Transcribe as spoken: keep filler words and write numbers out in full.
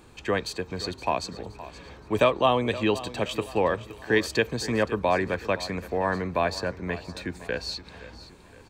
joint stiffness as possible. Without allowing the heels to touch the floor, create stiffness in the upper body by flexing the forearm and bicep and making two fists.